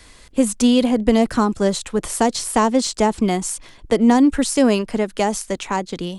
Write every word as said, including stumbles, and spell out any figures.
His deed had been accomplished with such savage deftness that none pursuing could have guessed the tragedy.